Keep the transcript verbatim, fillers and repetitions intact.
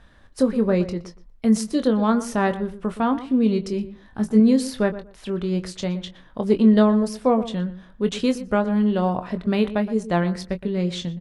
So he waited, and stood on one side with profound humility as the news swept through the exchange of the enormous fortune which his brother-in-law had made by his daring speculation.